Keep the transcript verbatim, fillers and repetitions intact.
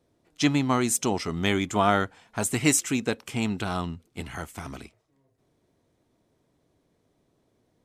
Jimmy Murray's daughter, Mary Dwyer, has the history that came down in her family.